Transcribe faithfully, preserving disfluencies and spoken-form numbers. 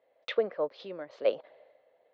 twinkled humorously.